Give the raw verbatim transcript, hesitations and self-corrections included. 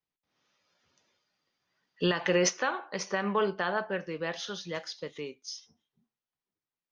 La cresta està envoltada per diversos llacs petits.